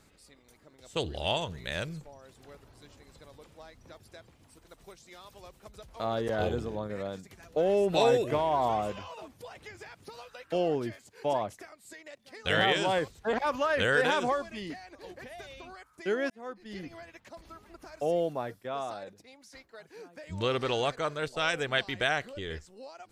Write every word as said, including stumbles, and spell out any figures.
seemingly coming up so long, man. As far as where the positioning is going to look like. Dubstep is looking to push the envelope. Comes up. Ah, uh, yeah, it is a long event. Oh my oh. god. Oh, the flank is absolutely holy fuck. There they he is. Life. They have life. There they have is. heartbeat. Okay. There is heartbeat. Oh my god. A little bit of luck on their side. They might be back here.